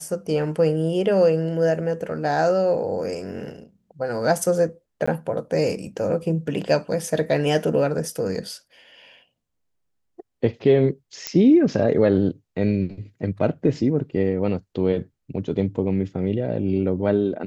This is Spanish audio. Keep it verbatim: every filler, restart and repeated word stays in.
gasto tiempo en ir o en mudarme a otro lado o en, bueno, gastos de transporte y todo lo que implica pues cercanía a tu lugar de estudios. Es que sí, o sea, igual en, en parte sí, porque bueno, estuve mucho tiempo con mi familia, lo cual